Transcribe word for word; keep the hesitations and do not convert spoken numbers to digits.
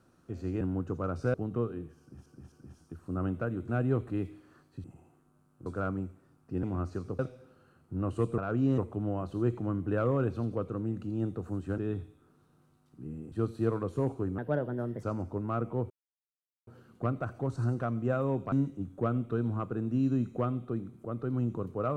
que se tienen mucho para hacer. Punto es, es, es, es fundamental y ordinario que si Crami tenemos a cierto poder, nosotros para bien, como a su vez como empleadores, son cuatro mil quinientos funcionarios. Eh, yo cierro los ojos y me acuerdo cuando empezamos con Marco, cuántas cosas han cambiado y cuánto hemos aprendido y cuánto, y cuánto hemos incorporado.